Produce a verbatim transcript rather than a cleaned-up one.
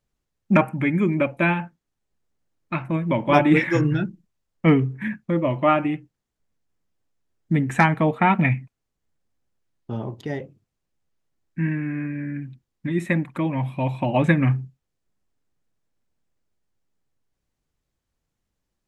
Đập với ngừng đập ta. À thôi bỏ qua Đập đi. với gừng á. Ừ, thôi bỏ qua đi. Mình sang câu khác này. Ờ, ok. Ừm, nghĩ xem một câu nó khó khó xem nào.